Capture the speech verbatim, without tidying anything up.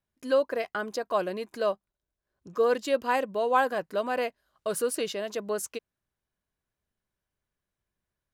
लोक रे आमचे कॉलनींतलो. गरजेभायर बोवाळ घातलो मरे असोसिएशनाचे बसकेक.